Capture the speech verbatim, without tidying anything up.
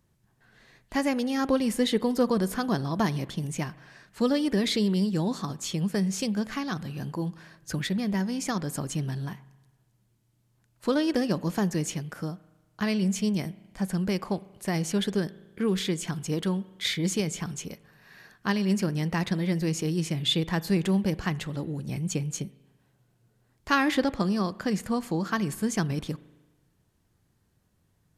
他在明尼阿波利斯市工作过的餐馆老板也评价，弗洛伊德是一名友好、勤奋、性格开朗的员工，总是面带微笑地走进门来。弗洛伊德有过犯罪前科，二零零七年他曾被控在休斯顿入室抢劫中持械抢劫。二零零九年达成的认罪协议显示，他最终被判处了五年监禁。他儿时的朋友克里斯托弗·哈里斯向媒体